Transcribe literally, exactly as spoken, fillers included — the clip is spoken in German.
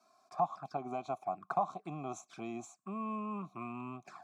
Tochtergesellschaft von Koch Industries. Mm-hmm.